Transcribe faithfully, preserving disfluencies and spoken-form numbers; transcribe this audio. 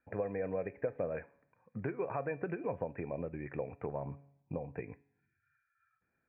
Det var mer några riktiga smällar. Du, hade inte du någon sån timma när du gick långt och vann någonting?